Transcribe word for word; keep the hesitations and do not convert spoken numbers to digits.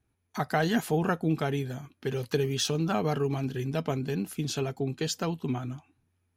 Acaia fou reconquerida, però Trebisonda va romandre independent fins a la conquesta otomana.